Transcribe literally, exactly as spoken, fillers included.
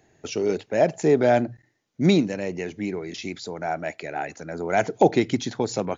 öt percében minden egyes bírói sípszónál meg kell állítani az órát. Oké, okay, kicsit hosszabb a